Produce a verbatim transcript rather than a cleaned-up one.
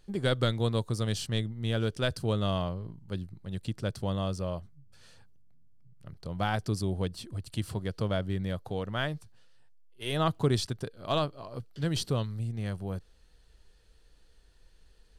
Mindig ebben gondolkozom, és még mielőtt lett volna, vagy mondjuk itt lett volna az a nem tudom, változó, hogy, hogy ki fogja továbbvinni a kormányt. Én akkor is, tehát ala, nem is tudom, minél volt.